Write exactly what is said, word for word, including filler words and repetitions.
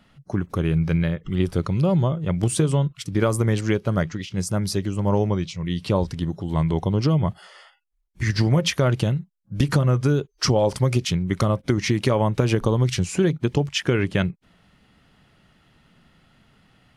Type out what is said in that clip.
kulüp kariyerinde ne milli takımda ama yani bu sezon işte biraz da mecburiyetten belki çok içinesinden bir sekiz numara olmadığı için orayı iki altı gibi kullandı Okan Hoca ama hücuma çıkarken bir kanadı çoğaltmak için, bir kanatta üçe iki avantaj yakalamak için sürekli top çıkarırken